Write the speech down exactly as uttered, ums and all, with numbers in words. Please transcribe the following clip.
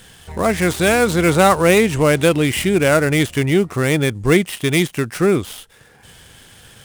Russia says it is outraged by a deadly shootout in eastern Ukraine that breached an Easter truce.